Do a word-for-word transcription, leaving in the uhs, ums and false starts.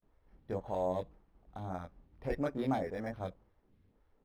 เดี๋ยวขออ่าเทคเมื่อกี้ใหม่ได้ไหมครับ